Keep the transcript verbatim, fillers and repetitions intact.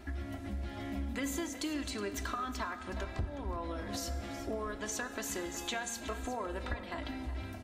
This is due to its contact with the pull rollers, or the surfaces just before the printhead.